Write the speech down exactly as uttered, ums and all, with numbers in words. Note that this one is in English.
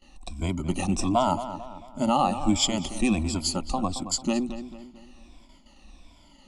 The Weber began to laugh, and I, who shared the feelings of Sir Thomas, exclaimed,